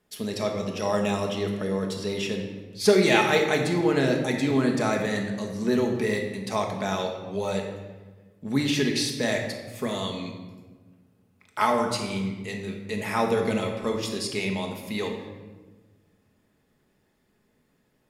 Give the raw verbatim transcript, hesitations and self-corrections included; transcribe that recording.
It's when they talk about the jar analogy of prioritization. So yeah, I, I do want to I do want to dive in a little bit and talk about what we should expect from our team in the in how they're going to approach this game on the field.